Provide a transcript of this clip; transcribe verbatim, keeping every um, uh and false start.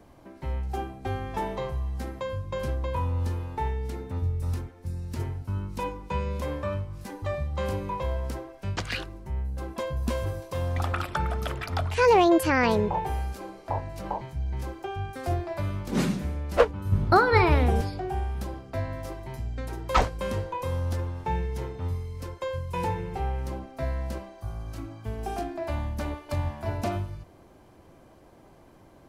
Coloring time. Orange.